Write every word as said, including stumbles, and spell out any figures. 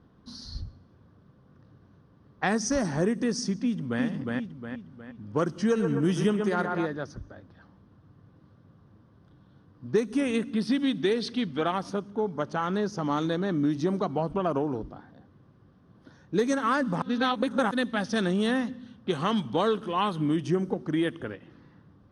ऐसे heritage cities में virtual museum तैयार किया जा सकता है क्या? देखिए, किसी भी देश की विरासत को बचाने संभालने में म्यूजियम का बहुत बड़ा रोल होता है। लेकिन आज भारत में इतने पैसे नहीं है कि हम वर्ल्ड क्लास म्यूजियम को क्रिएट करें।